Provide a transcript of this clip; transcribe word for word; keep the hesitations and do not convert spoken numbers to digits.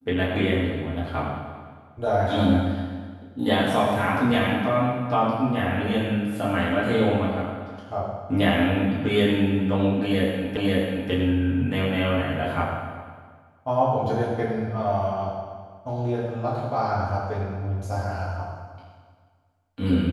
เป็นนักเรียนอยู่นะครับอืมได้ครับอยากสอบถามทุกอย่างตอนตอนทุกอย่างเรียนสมัยมัธยมอะครับครับอย่างเรียนโรงเรียนเรียนเป็นแนวแนวไหนล่ะครับอ๋อผมจะเรียนเป็นเอ่อโรงเรียนรัฐบาลนะครับเป็นโรงเรียนสหครับอืม